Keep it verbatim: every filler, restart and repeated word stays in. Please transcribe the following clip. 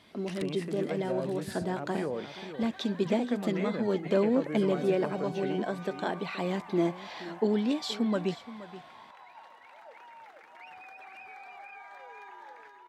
مهم جدا ألا وهو الصداقة. لكن بداية ما هو الدور الذي يلعبه الأصدقاء بحياتنا وليش هم